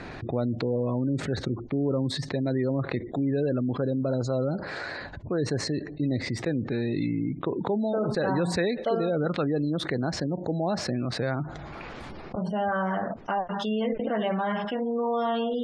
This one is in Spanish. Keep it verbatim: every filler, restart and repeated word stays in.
En cuanto a una infraestructura, un sistema, digamos, que cuide de la mujer embarazada, pues es inexistente. ¿Y cómo? O sea, yo sé que debe haber todavía niños que nacen, ¿no? ¿Cómo hacen? O sea... O sea, aquí el problema es que no hay